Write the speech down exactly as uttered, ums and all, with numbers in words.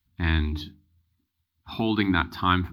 and holding that time